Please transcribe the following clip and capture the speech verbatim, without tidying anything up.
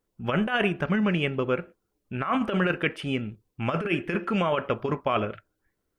வண்டாரி தமிழ்மணி என்பவர் நாம் தமிழர் கட்சியின் மதுரை தெற்கு மாவட்ட பொறுப்பாளர்.